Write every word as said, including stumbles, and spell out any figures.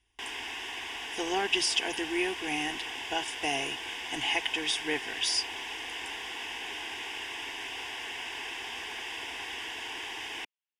The largest are the Rio Grande, Buff Bay, and Hector's rivers.